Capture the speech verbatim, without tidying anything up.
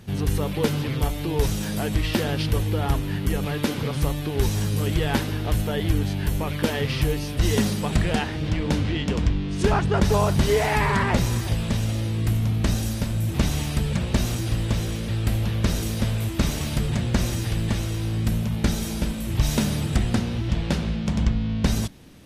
За собой в темноту, обещая, что там я найду красоту. Но я остаюсь пока еще здесь, пока не увидел все, что тут есть.